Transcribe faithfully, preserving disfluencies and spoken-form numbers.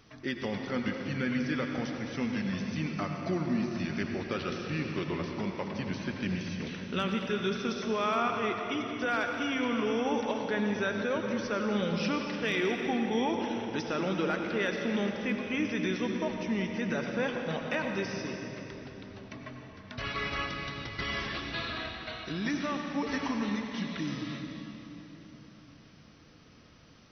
est en train de finaliser la construction d'une usine à Kolwezi. Reportage à suivre dans la seconde partie de cette émission. L'invité de ce soir est Ita Iolo, organisateur du salon Je crée au Congo, le salon de la création d'entreprises et des opportunités d'affaires en R D C. Les infos économiques du pays.